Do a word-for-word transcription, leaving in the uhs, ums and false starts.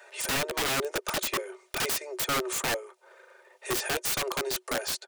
He found him alone in the patio, pacing to and fro, his head sunk on his breast,